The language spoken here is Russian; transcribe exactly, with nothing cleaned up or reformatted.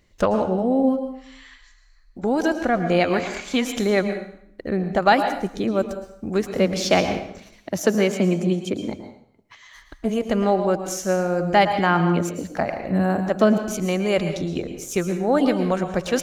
то будут проблемы, если давать такие вот быстрые обещания, особенно если они длительные. Где-то могут дать нам несколько дополнительной энергии силы воли, мы можем почувствовать,